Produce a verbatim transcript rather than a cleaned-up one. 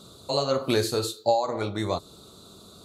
all other places or will be one.